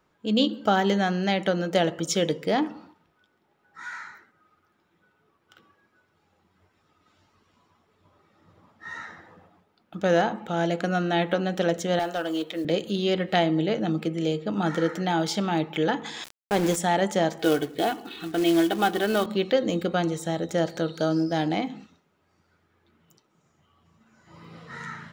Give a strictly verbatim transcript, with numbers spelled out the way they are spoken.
ഇനി പാല് നന്നായിട്ടൊന്ന് തിളപ്പിച്ചെടുക്കുക. അപ്പോൾ ഇതാ പാലൊക്കെ നന്നായിട്ടൊന്ന് തിളച്ച് വരാൻ തുടങ്ങിയിട്ടുണ്ട്. ഈ ഒരു ടൈമിൽ നമുക്കിതിലേക്ക് മധുരത്തിന് ആവശ്യമായിട്ടുള്ള പഞ്ചസാര ചേർത്ത് കൊടുക്കുക. അപ്പോൾ നിങ്ങളുടെ മധുരം നോക്കിയിട്ട് നിങ്ങൾക്ക് പഞ്ചസാര ചേർത്ത് കൊടുക്കാവുന്നതാണ്.